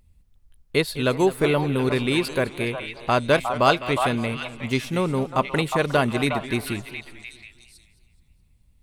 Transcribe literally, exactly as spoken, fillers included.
ਇਸ ਲਘੂ ਫ਼ਿਲਮ ਨੂੰ ਰਿਲੀਜ਼ ਕਰਕੇ ਆਦਰਸ਼ ਬਾਲਕ੍ਰਿਸ਼ਨ ਨੇ ਜਿਸ਼ਨੂ ਨੂੰ ਆਪਣੀ ਸ਼ਰਧਾਂਜਲੀ ਦਿੱਤੀ ਸੀ।